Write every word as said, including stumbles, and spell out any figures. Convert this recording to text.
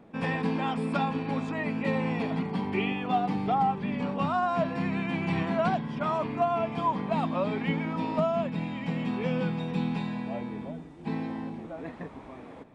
Мясо мужики пиво запивали, а чё конюха говорила?